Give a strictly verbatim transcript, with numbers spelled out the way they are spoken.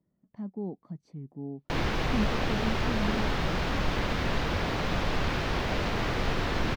습하고 거칠고